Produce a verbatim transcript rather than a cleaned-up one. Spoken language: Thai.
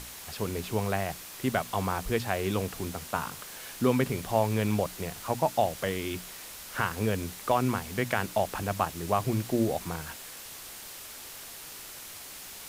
ชนในช่วงแรกที่แบบเอามาเพื่อใช้ลงทุนต่างๆรวมไปถึงพอเงินหมดเนี่ยเขาก็ออกไปหาเงินก้อนใหม่ด้วยการออกพันธบัตรหรือว่าหุ้นกู้ออกมา